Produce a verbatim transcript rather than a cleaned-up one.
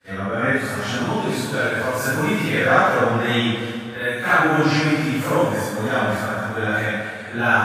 che ovviamente sta facendo molto discutere le forze politiche, tra l'altro con dei eh, capovolgimenti di fronte, se vogliamo, rispetto a quella che è la